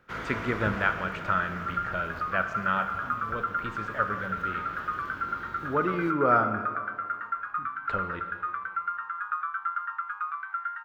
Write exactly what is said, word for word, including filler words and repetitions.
to give them that much time, because that's not what the piece is ever going to be. What do you, um, totally